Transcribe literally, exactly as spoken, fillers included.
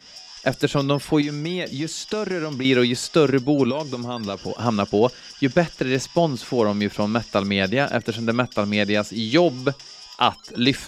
Eftersom de får ju mer, ju större de blir och ju större bolag de handlar på, hamnar på, ju bättre respons får de ju från metal media, eftersom det är metal medias jobb att lyfta